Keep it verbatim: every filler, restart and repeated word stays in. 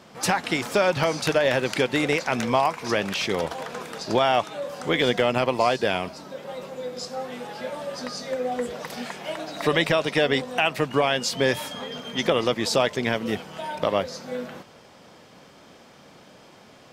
Taki, third home today ahead of Gardini and Mark Renshaw. Wow, we're going to go and have a lie down. From me, Carter Kirby, and from Brian Smith, you've got to love your cycling, haven't you? Bye-bye.